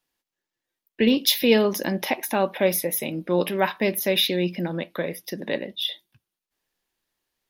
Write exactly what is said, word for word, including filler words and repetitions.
Bleach fields and textile processing brought rapid socio-economic growth to the village.